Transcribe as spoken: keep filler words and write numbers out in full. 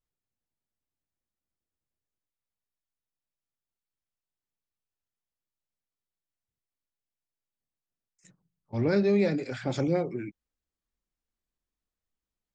والله ده يعني احنا خلينا.